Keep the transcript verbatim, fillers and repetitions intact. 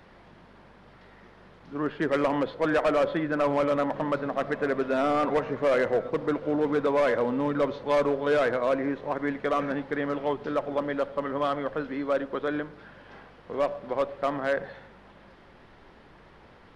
درود الشيخ اللهم صل على سيدنا ومولانا محمد حافظ الابدان وشفائها وخذ بالقلوب دوائها والنور الابصار وضيائها اله وصحبه الكرام من الكريم الغوث الاعظم الاقسم الهمام وحزبه بارك وسلم. वक्त बहुत कम है।